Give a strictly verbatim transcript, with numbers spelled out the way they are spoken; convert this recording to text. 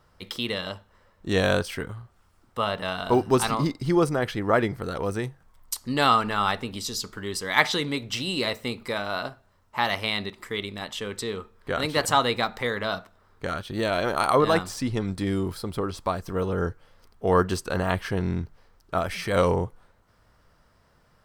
Akita. Yeah, that's true. But uh, oh, was he, he wasn't actually writing for that, was he? No, no. I think he's just a producer. Actually, McG, I think, uh, had a hand in creating that show too. Gotcha. I think that's how they got paired up. Gotcha. Yeah, I, mean, I would yeah. like to see him do some sort of spy thriller or just an action uh, show.